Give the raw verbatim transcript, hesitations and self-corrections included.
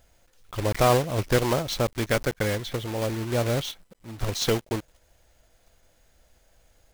Com a tal, el terme s'ha aplicat a creences molt allunyades del seu coneixement.